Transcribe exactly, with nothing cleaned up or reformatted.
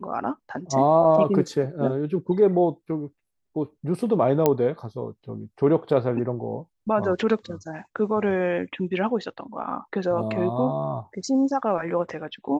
거 알아? 단체? 아, 그치. 어, 요즘 그게 뭐, 좀, 뭐, 뉴스도 많이 나오대. 가서, 저기, 조력 자살 이런 거. 맞아, 어, 조력자살. 그거를 준비를 하고 있었던 거야. 그래서 결국 아, 그 심사가 완료가 돼가지고